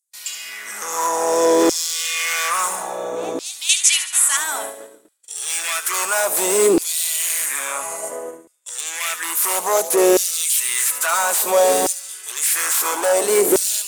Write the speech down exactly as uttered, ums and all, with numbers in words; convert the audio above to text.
Magic sound. Na vie, on oublie ses beautés, existence, moi, et c'est soleil l'hiver.